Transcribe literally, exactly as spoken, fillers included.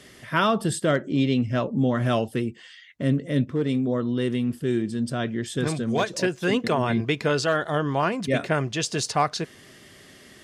how to start eating health, more healthy and, and putting more living foods inside your system. And what to think on, because our, our minds yeah. become just as toxic